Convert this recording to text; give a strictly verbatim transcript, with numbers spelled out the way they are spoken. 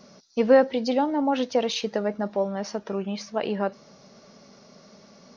И вы определенно можете рассчитывать на полное сотрудничество и готовность